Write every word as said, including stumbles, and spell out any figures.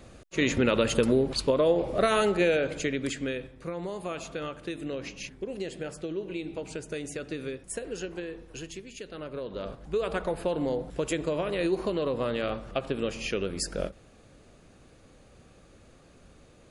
Chcieliśmy nadać temu sporą rangę, chcielibyśmy promować tę aktywność, również miasto Lublin poprzez te inicjatywy. Chcemy, żeby rzeczywiście ta nagroda była taką formą podziękowania i uhonorowania aktywności środowiska.